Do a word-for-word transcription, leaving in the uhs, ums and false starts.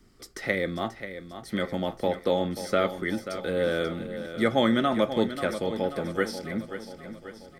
tema, tema som jag kommer att prata om särskilt. Eh, jag har ju min andra podcast för att prata om wrestling.